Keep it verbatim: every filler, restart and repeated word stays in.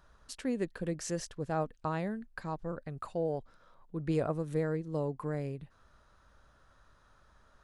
Industry that could exist without iron, copper, and coal would be of a very low grade.